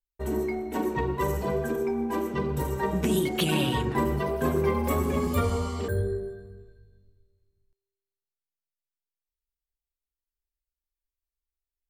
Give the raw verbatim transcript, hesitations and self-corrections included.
The game.